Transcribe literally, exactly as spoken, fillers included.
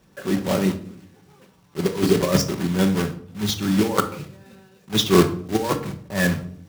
Everybody, for those of us that remember Mister York, Mister Rourke, and